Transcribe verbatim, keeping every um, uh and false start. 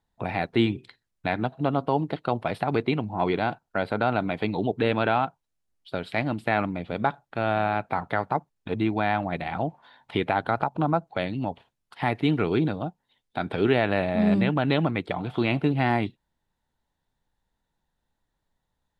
hoặc là Hà Tiên, là nó nó nó tốn các công phải sáu bảy tiếng đồng hồ vậy đó, rồi sau đó là mày phải ngủ một đêm ở đó, rồi sáng hôm sau là mày phải bắt ờ, tàu cao tốc để đi qua ngoài đảo. Thì tàu cao tốc nó mất khoảng một hai tiếng rưỡi nữa. Thành thử ra là nếu Ừ. mà nếu mà mày chọn cái phương án thứ hai